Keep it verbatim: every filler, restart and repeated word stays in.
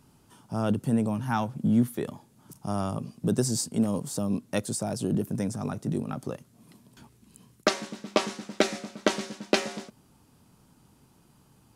uh, depending on how you feel. Um, but this is, you know, some exercises or different things I like to do when I play.